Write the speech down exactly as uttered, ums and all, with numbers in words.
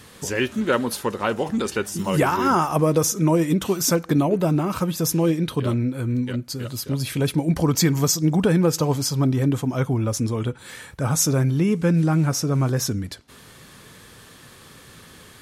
Selten, wir haben uns vor drei Wochen das letzte Mal ja, gesehen. Ja, aber das neue Intro ist halt genau danach, habe ich das neue Intro ja. dann ähm, ja, und äh, ja, das ja. muss ich vielleicht mal umproduzieren. Was ein guter Hinweis darauf ist, dass man die Hände vom Alkohol lassen sollte. Da hast du dein Leben lang, hast du da Malesse mit.